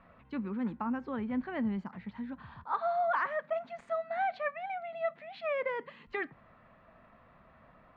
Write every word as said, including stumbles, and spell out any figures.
就比如说你帮他做了一件特别特别小的事，他说 Oh, I thank you so much, I really really appreciate it， 就是